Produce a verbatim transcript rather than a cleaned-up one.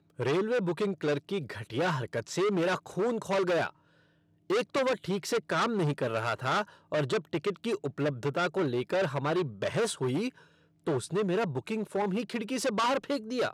Railway booking clerk की घटिया हरकत से मेरा खून खौल गया। एक तो वह ठीक से काम नहीं कर रहा था और जब टिकट की उपलब्धता को लेकर हमारी बहस हुई तो उसने मेरा बुकिंग फॉर्म ही खिड़की से बाहर फेंक दिया।